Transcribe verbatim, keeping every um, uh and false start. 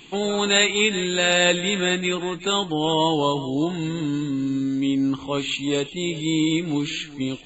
إلا لمن ارتضى وهم من خشيته مشفقون